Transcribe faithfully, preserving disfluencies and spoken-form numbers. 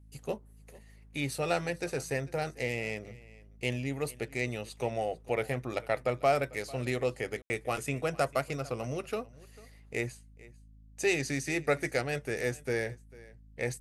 México y solamente se centran en, en libros pequeños, como por ejemplo La Carta al Padre, que es un libro que de que cua- cincuenta páginas o lo mucho. Es, sí, sí, sí, prácticamente. Este,